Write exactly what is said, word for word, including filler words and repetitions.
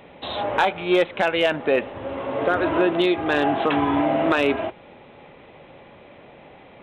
Aguas Calientes. That was the nude man from Maeve.